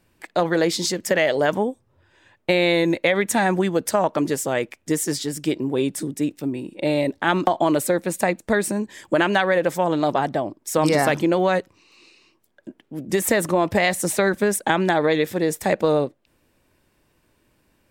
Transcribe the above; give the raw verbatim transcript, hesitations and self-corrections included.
a relationship to that level. And every time we would talk, I'm just like, this is just getting way too deep for me. And I'm on a surface type person. When I'm not ready to fall in love, I don't. So I'm yeah. just like, you know what? This has gone past the surface. I'm not ready for this type of